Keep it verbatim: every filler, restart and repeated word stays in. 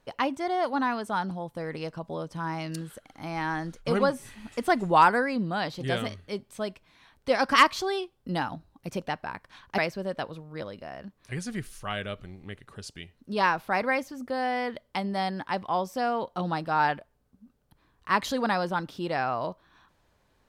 I did it when I was on Whole thirty a couple of times, and it I'm, was it's like watery mush. It yeah. doesn't. It's like there. Actually, no. I take that back. Rice with it that was really good. I guess if you fry it up and make it crispy. Yeah, fried rice was good, and then I've also oh my god, actually when I was on keto,